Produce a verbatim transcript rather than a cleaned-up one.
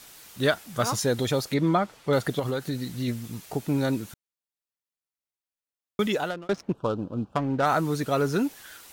Ja, was ja. es ja durchaus geben mag. Oder es gibt auch Leute, die, die gucken dann nur die allerneuesten Folgen und fangen da an, wo sie gerade sind.